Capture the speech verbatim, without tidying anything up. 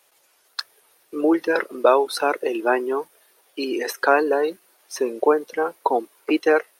Mulder va a usar el baño y Scully se encuentra con Peter.